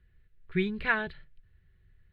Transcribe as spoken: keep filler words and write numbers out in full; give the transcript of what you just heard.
Green card.